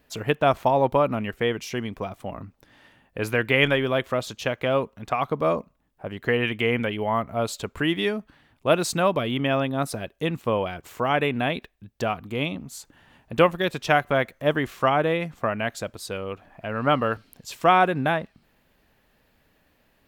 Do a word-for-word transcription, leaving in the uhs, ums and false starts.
or hit that follow button on your favorite streaming platform. Is there a game that you'd like for us to check out and talk about? Have you created a game that you want us to preview? Let us know by emailing us at info at friday night dot games. And don't forget to check back every Friday for our next episode. And remember, it's Friday night.